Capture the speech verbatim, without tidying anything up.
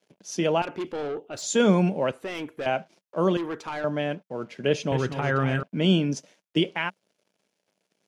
See, a lot of people assume or think that early retirement or traditional, traditional retirement, retirement means the